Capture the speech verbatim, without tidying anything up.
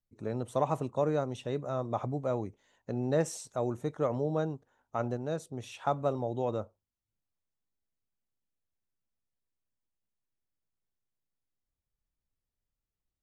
لان بصراحة في القرية مش هيبقى محبوب قوي. الناس او الفكر عموما عند الناس مش حابة الموضوع ده.